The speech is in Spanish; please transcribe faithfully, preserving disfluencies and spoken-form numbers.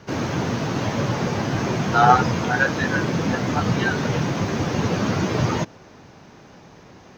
Ah, para tener demasiado.